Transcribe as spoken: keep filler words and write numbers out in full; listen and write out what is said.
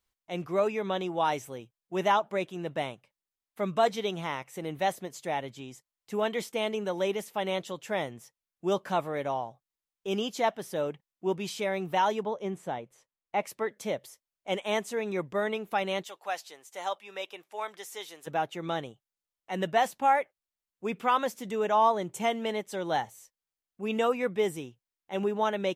and grow your money wisely without breaking the bank. From budgeting hacks and investment strategies to understanding the latest financial trends, we'll cover it all. In each episode, we'll be sharing valuable insights, expert tips, and answering your burning financial questions to help you make informed decisions about your money. And the best part? We promise to do it all in ten minutes or less. We know you're busy, and we want to make